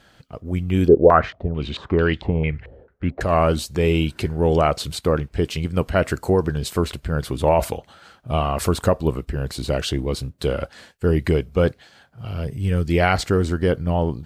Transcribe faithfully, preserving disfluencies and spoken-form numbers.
Uh, we knew that Washington was a scary team because they can roll out some starting pitching, even though Patrick Corbin in his first appearance was awful. Uh, first couple of appearances actually wasn't uh, very good. But, uh, you know, the Astros are getting all